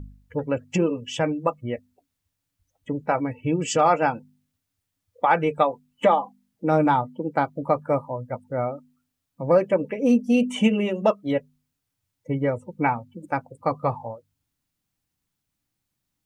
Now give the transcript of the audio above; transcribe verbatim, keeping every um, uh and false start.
thuộc là trường sanh bất diệt. Chúng ta mới hiểu rõ rằng quả địa cầu cho nơi nào chúng ta cũng có cơ hội gặp gỡ. Với trong cái ý chí thiêng liêng bất diệt thì giờ phút nào chúng ta cũng có cơ hội.